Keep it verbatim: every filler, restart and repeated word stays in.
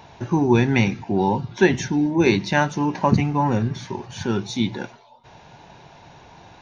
此户为美国最初为加州淘金工人所设计的。